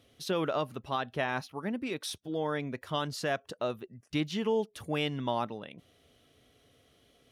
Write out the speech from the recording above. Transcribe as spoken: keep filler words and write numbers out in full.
episode of the podcast, we're going to be exploring the concept of digital twin modeling.